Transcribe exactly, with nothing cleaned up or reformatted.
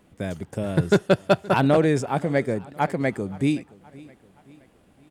that because I noticed I can make a I can make a beat